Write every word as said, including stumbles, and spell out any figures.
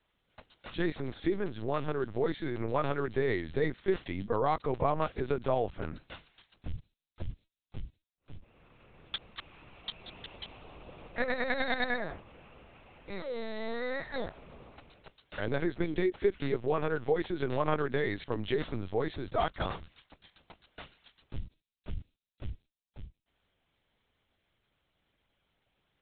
Jason Stevens, one hundred voices in one hundred days. Day fifty, Barack Obama is a dolphin. And that has been day fifty of one hundred voices in one hundred days from jasons voices dot com.